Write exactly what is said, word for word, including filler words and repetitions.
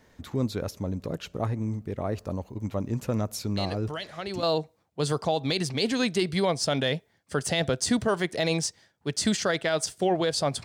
Touren zuerst mal im deutschsprachigen Bereich, dann auch irgendwann international. And Brent Honeywell was recalled, made his major league debut on Sunday for Tampa. Two perfect innings with two strikeouts, four whiffs on